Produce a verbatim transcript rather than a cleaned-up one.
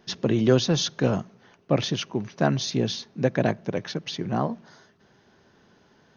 és perilloses que, per circumstàncies de caràcter excepcional,